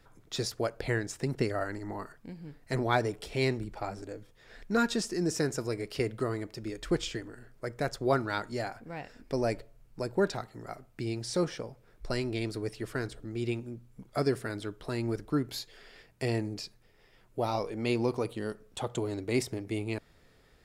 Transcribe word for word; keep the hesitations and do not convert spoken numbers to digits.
just what parents think they are anymore, mm-hmm. and why they can be positive. Not just in the sense of like a kid growing up to be a Twitch streamer. Like that's one route, yeah. Right. But like like we're talking about, being social, playing games with your friends, or meeting other friends, or playing with groups. And while it may look like you're tucked away in the basement, being in,